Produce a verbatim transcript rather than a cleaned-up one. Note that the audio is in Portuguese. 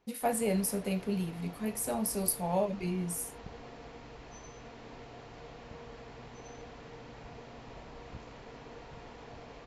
de fazer no seu tempo livre? Quais que são os seus hobbies?